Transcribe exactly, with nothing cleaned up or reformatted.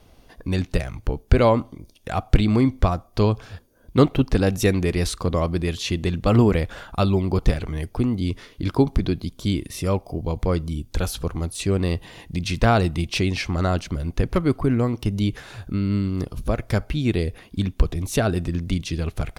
nel tempo, però a primo impatto non tutte le aziende riescono a vederci del valore a lungo termine, quindi il compito di chi si occupa poi di trasformazione digitale, di change management, è proprio quello anche di mh, far capire il potenziale del digital, far